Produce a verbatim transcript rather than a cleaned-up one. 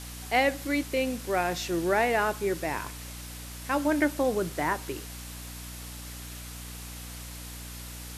everything brush right off your back. How wonderful would that be?